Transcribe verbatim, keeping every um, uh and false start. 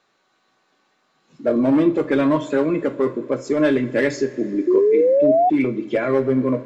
Dal momento che la nostra unica preoccupazione è l'interesse pubblico e tutti, lo dichiaro, vengono